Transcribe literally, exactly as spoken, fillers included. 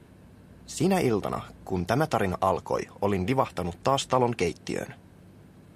Sinä iltana, kun tämä tarina alkoi, olin livahtanut taas talon keittiöön.